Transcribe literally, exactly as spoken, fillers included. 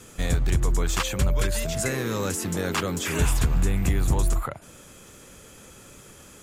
Имею дрипа больше, чем на пристани. Заявила себе громче выстрел. Деньги из воздуха.